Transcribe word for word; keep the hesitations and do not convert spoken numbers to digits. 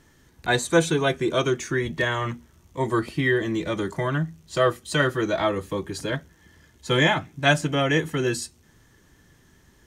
I especially like the other tree down over here in the other corner. Sorry, sorry for the out of focus there. So yeah, that's about it for this